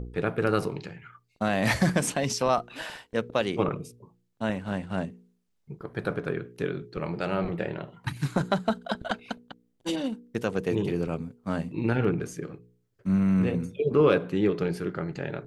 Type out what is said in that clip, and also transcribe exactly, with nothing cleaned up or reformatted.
ペラペラだぞみたいな。はい。最初は、やっぱり。そうなんですか。はいはいはい。なんかペタペタ言ってるドラムだな、みたいな。ペタペタ言ってるドラム。はい。なるんですよ。うんで、それをどうやっていい音にするかみたいな